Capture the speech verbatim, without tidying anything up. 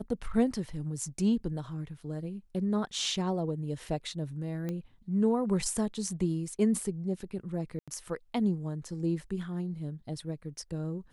But the print of him was deep in the heart of Letty, and not shallow in the affection of Mary, nor were such as these insignificant records for anyone to leave behind him, as records go,